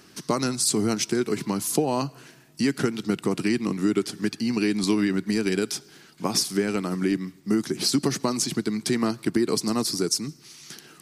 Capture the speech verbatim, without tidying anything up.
spannend zu hören. Stellt euch mal vor, ihr könntet mit Gott reden und würdet mit ihm reden, so wie ihr mit mir redet. Was wäre in einem Leben möglich? Super spannend, sich mit dem Thema Gebet auseinanderzusetzen.